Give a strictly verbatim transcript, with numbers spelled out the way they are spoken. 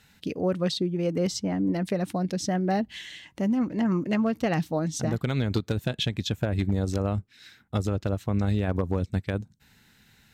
ki orvos, ügyvéd és ilyen mindenféle fontos ember. Tehát nem, nem, nem volt telefon se. De akkor nem nagyon tudtad fe, senkit se felhívni azzal a, azzal a telefonnal, hiába volt neked.